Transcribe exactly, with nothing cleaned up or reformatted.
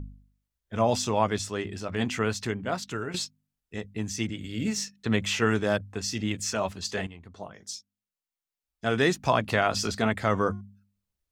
It also obviously is of interest to investors in, in C D Es to make sure that the C D itself is staying in compliance. Now, today's podcast is going to cover